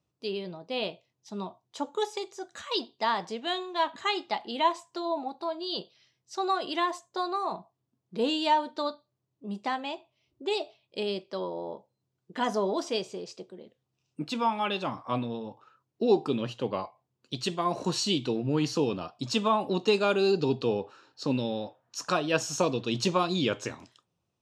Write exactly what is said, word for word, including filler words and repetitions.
っていうので、その直接描いた、自分が描いたイラストをもとに、そのイラストのレイアウト、見た目で、えっと、画像を生成してくれる。一番あれじゃん、あの、多くの人が一番欲しいと思いそうな、一番お手軽度と、その、使いやすさ度と一番いいやつやん。